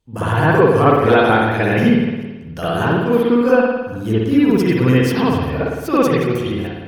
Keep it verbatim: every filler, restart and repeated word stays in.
भाडाको घर फेला पार्नका लागि दलालको शुल्क यति उचित हुनेछ भनेर सोचेको थिइनँ।